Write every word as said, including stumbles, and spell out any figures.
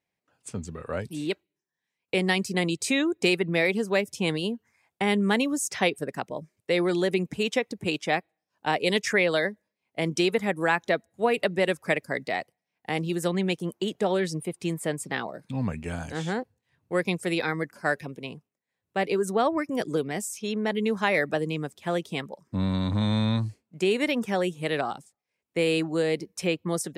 That sounds about right. Yep. In nineteen ninety-two, David married his wife, Tammy, and money was tight for the couple. They were living paycheck to paycheck uh, in a trailer, and David had racked up quite a bit of credit card debt, and he was only making eight dollars and fifteen cents an hour. Oh, my gosh. Uh-huh. Working for the armored car company. But it was while working at Loomis, he met a new hire by the name of Kelly Campbell. Mm-hmm. David and Kelly hit it off. They would take most of